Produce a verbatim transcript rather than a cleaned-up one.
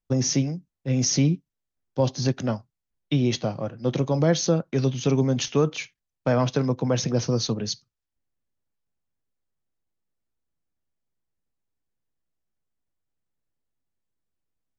em si, em si, posso dizer que não. E aí está, ora, noutra conversa, eu dou-te os argumentos todos, vai, vamos ter uma conversa engraçada sobre isso.